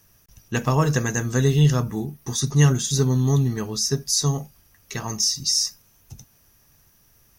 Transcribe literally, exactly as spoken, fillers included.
La parole est à Madame Valérie Rabault, pour soutenir le sous-amendement numéro sept cent quarante-six.